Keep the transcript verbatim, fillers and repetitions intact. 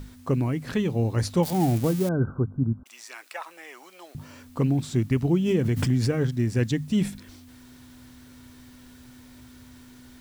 Comment écrire au restaurant, en voyage, faut-il utiliser un carnet ou non? Comment se débrouiller avec l'usage des adjectifs?